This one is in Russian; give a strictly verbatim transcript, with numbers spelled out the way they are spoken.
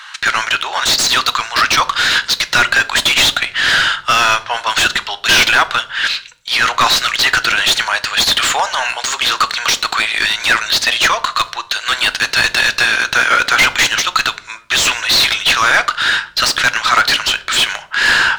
В первом ряду он сидел такой мужичок с гитаркой акустической, по-моему, он все-таки был без шляпы, и ругался на людей, которые снимают его с телефона. Он, он выглядел как немножко такой нервный старичок, как будто, но нет, это, это, это, это, это ошибочная штука, это безумно сильный человек со скверным характером, судя по всему.